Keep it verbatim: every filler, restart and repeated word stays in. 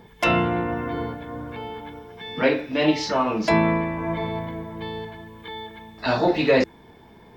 Write many songs. I hope you guys